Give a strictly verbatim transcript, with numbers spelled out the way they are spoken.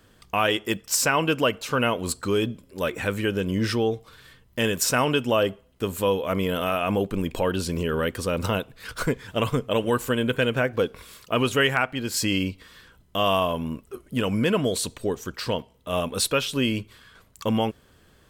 I it sounded like turnout was good, like heavier than usual, and it sounded like the vote. I mean, I'm openly partisan here, right? Because I'm not, I don't, I don't work for an independent PAC, but I was very happy to see, um, you know, minimal support for Trump, um, especially among